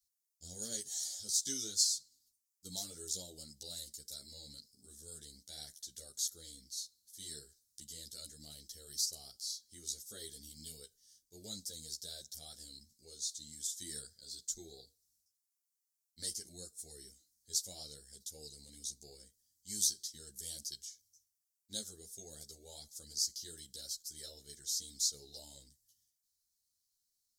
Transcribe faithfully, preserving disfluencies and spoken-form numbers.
All right, let's do this. The monitors all went blank at that moment, reverting back to dark screens. Fear began to undermine Terry's thoughts. He was afraid and he knew it, but one thing his dad taught him was to use fear as a tool. Make it work for you, his father had told him when he was a boy. Use it to your advantage. Never before had the walk from his security desk to the elevator seemed so long.